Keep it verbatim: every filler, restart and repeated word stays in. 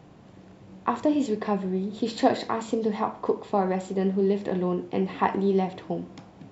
after his recovery his church asked him to help cook for a resident who lived alone and hardly left home